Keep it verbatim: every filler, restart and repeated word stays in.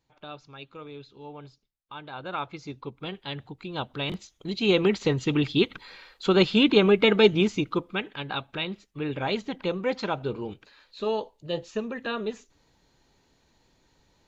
laptops, microwaves, ovens, and other office equipment and cooking appliances which emit sensible heat. So the heat emitted by these equipment and appliances will rise the temperature of the room. So the simple term is